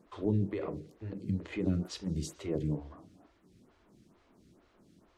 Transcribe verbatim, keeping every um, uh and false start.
hohen Beamten im Finanzministerium.